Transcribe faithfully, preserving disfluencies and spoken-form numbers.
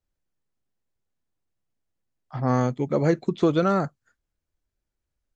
हाँ तो क्या भाई, खुद सोचो ना।